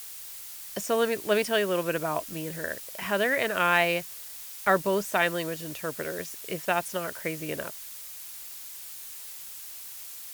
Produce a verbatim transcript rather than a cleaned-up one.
So let me let me tell you a little bit about me and her. Heather and I are both sign language interpreters, if that's not crazy enough.